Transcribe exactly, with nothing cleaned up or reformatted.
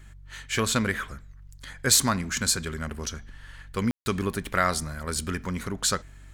Šel jsem rychle. Esmani už neseděli na dvoře. To místo bylo teď prázdné, ale zbyly po nich ruksak.